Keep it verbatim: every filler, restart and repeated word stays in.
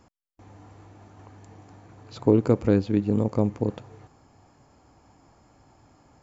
сколько произведено компот